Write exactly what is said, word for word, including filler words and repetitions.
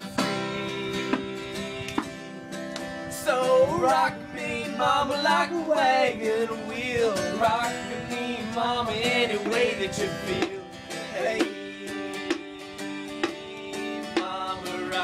free. So rock me, mama, like a wagon wheel. Rock me, mama, any way that you feel. Hey.